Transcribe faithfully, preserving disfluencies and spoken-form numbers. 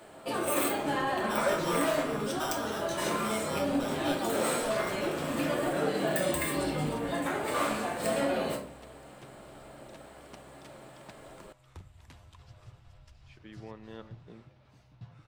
Should be one now, I think.